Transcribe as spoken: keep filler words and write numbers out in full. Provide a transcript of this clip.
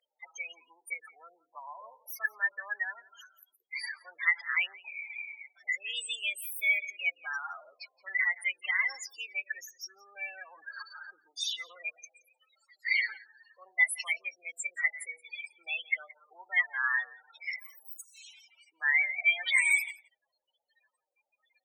ating itaewon ball von Madonna und hat ein riesiges Set gebaut und hatte ganz viele Kostüme und Schuhe. Und das kleine Mädchen hatte Make-up überall, weil er